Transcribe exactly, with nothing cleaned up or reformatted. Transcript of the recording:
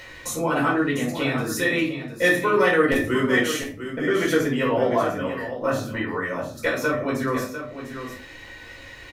one hundred against Kansas City. It's Verlander against Bubic. And Bubic doesn't yield a whole lot of milk. Let's just be real. It's got a seven point oh.